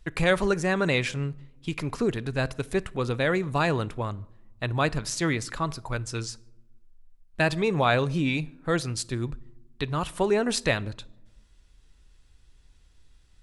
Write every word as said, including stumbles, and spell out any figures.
After careful examination, he concluded that the fit was a very violent one, and might have serious consequences. That meanwhile he, Herzenstube, did not fully understand it.